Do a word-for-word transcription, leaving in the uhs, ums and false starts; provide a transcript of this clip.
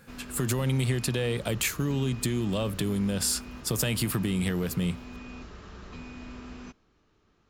for joining me here today. I truly do love doing this, so thank you for being here with me.